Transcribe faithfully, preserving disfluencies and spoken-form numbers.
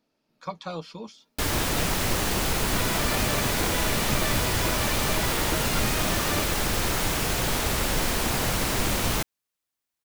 Cocktail sauce?